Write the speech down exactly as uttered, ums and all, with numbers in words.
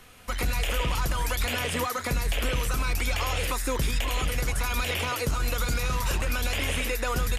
Recognize Bill, but I don't recognize you. I recognize bills. I might be an artist, but still keep mobbing. Every time my account is under a mil. Them man are dizzy, they don't know the